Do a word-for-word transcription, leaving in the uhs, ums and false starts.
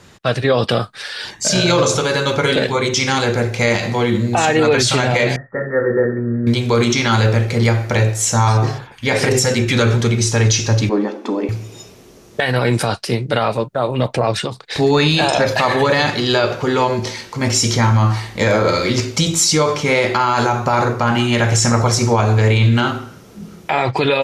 Patriota. Sì, io lo sto Eh, vedendo però in lingua ok. originale perché voglio, Ah, sono una lingua persona che originale. tende a vederli in lingua originale perché li Sì, apprezza, li apprezza sì. di più dal punto di vista recitativo gli attori. Eh no, infatti, bravo, bravo, un applauso. Poi, per Eh, favore, il, quello, come si chiama? Eh, il tizio che ha la barba nera che sembra quasi Wolverine. ah, quello